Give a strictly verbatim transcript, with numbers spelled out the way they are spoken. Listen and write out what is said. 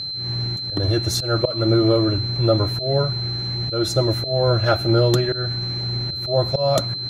and then hit the center button to move over to number four. Dose number four, half a milliliter at four o'clock.